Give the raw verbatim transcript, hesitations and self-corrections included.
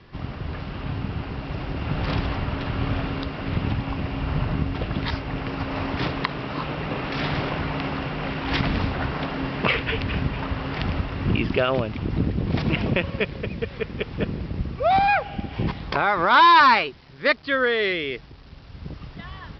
He's going. All right, victory.